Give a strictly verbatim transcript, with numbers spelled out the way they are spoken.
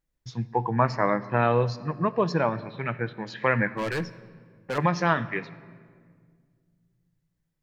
un poco más avanzados, no, no puedo decir avanzados, suena feo, como si fueran mejores, pero más amplios.